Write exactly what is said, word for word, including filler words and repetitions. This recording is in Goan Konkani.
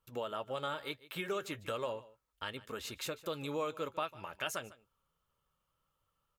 बॉला पोंदा एक किडो चिड्डलो आनी प्रशिक्षक तो निवळ करपाक म्हाका सांग